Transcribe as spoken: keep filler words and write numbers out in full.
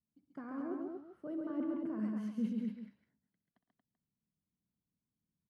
Carro foi Mario Kart.